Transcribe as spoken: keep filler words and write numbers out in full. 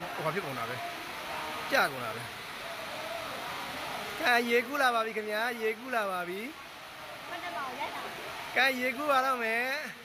ဟိုဖြစ်ကုန်တာပဲကြကုန်တာပဲကဲရေကူးလာပါပြီခင်ဗျာရေကူးလာပါပြီကဲရေကူးပါတော့မယ်